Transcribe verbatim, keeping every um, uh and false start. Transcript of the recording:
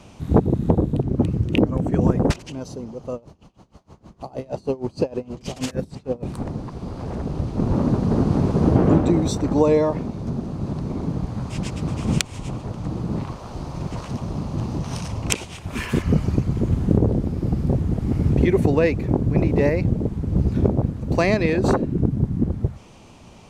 I don't feel like messing with the I S O settings on this to reduce the glare. Beautiful lake, windy day. The plan is